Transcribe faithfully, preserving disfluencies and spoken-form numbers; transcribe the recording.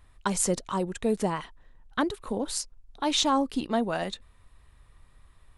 I said I would go there, and of course I shall keep my word.